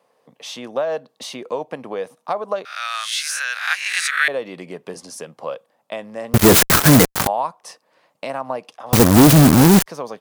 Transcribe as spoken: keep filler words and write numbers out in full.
She led, she opened with, I would like, um, she said, I think it's a great idea to get business input. And then just kind of talked. And I'm like, I was like, because I was like,